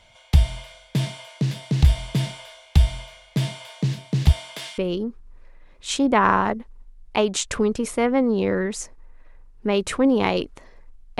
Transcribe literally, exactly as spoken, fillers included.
She died, aged twenty-seven years, May twenty-eighth,